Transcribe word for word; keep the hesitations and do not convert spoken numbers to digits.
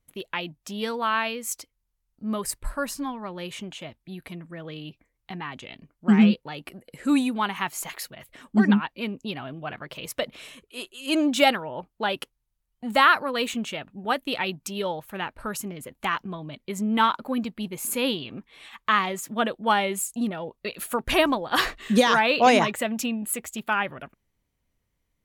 the idealized, most personal relationship you can really imagine, right? Mm-hmm. Like who you want to have sex with or mm-hmm. not in, you know, in whatever case. But in general, like that relationship, what the ideal for that person is at that moment is not going to be the same as what it was, you know, for Pamela, yeah. right? Oh, in yeah. like seventeen sixty-five or whatever.